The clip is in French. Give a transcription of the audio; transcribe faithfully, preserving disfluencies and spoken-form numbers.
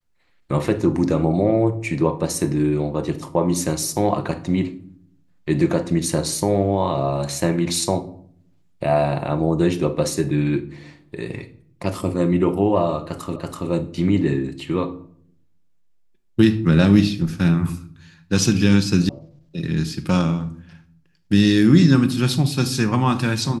Mais en fait, au bout d'un moment, tu dois passer de, on va dire, trois mille cinq cents à quatre mille. Et de quatre mille cinq cents à cinq mille cent. Et à, à un moment donné, je dois passer de euh, quatre-vingt mille euros à quatre-vingt-dix mille, euh, tu vois. Oui, bah là, oui. Enfin, là, ça devient, ça devient, et c'est pas. Mais oui, non, mais de toute façon, ça, c'est vraiment intéressant